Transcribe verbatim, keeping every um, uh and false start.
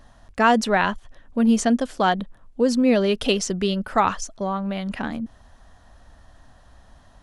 God's wrath, when he sent the flood, was merely a case of being cross along mankind.